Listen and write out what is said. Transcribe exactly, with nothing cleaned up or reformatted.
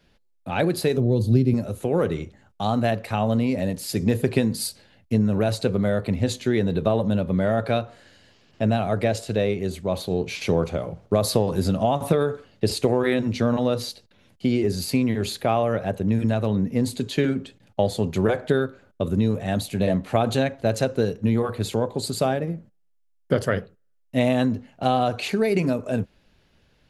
I would say the world's leading authority on that colony and its significance in the rest of American history and the development of America. And that our guest today is Russell Shorto. Russell is an author, historian, journalist. He is a senior scholar at the New Netherland Institute, also director of the New Amsterdam Project. That's at the New York Historical Society. That's right. And uh, curating a, a